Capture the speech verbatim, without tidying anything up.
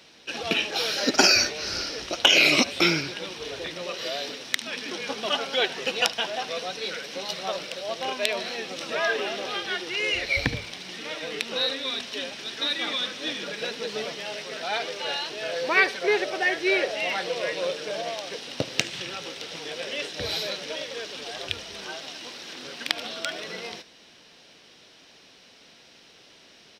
Макс, ближе подойди!